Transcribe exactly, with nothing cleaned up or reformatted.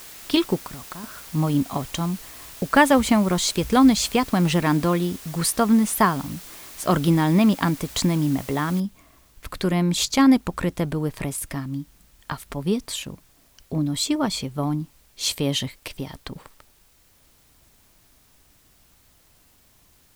W kilku krokach moim oczom ukazał się rozświetlony światłem żyrandoli gustowny salon z oryginalnymi antycznymi meblami, w którym ściany pokryte były freskami, a w powietrzu unosiła się woń świeżych kwiatów.